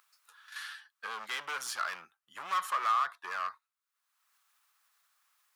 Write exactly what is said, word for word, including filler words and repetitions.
Ähm, Game Builders ist ja ein junger Verlag, der